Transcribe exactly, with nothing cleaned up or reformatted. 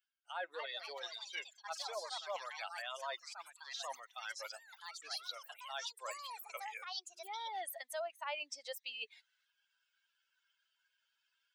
I really enjoy these too. I'm still a summer guy. I like the summertime, but um, this is a nice break. Yes, and so exciting to just be